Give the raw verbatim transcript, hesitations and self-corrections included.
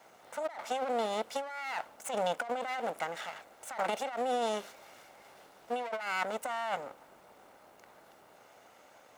ซึ่งแบบพี่วันนี้พี่ว่าสิ่งนี้ก็ไม่ได้เหมือนกันค่ะสองอาทิตย์ที่แล้วมีมีเวลาไม่แจ้ง